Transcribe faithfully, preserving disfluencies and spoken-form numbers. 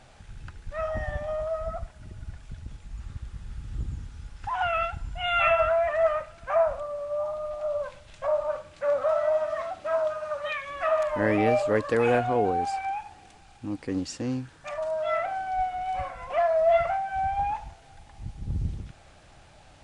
There he is, right there where that hole is. Oh, can you see him?